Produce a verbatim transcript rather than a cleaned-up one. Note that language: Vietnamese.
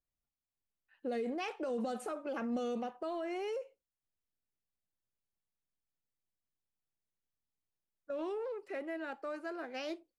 Lấy nét đồ vật xong làm mờ mặt tôi ấy. Đúng, thế nên là tôi rất là ghét.